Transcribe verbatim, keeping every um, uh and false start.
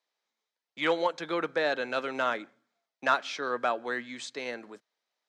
You don't want to go to bed another night not sure about where you stand with